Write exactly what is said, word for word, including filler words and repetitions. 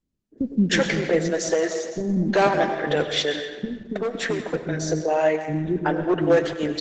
trucking businesses, garment production, poultry equipment supply, and woodworking